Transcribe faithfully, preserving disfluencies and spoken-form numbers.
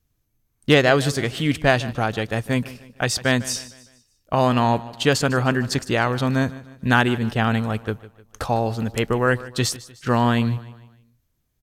Yeah, that was just like a huge passion project. I think I spent, all in all, just under one hundred sixty hours on that, not even counting like the calls and the paperwork, just drawing